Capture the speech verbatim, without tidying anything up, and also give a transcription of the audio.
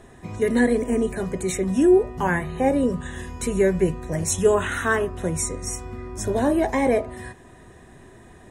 You're not in any competition. You are heading to your big place, your high places. So while you're at it,